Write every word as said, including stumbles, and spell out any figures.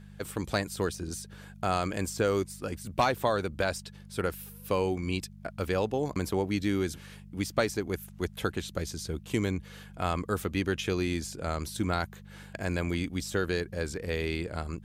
from plant sources. Um, and so it's like by far the best sort of faux meat available. And so what we do is we spice it with, with Turkish spices, so cumin, um, Urfa biber chilies, um, sumac, and then we, we serve it as a um,